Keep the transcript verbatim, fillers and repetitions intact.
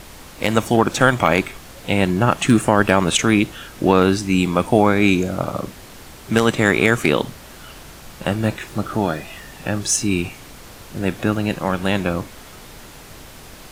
and the Florida Turnpike, and not too far down the street was the McCoy uh, Military Airfield. And Mc McCoy, M C, and they're building it in Orlando.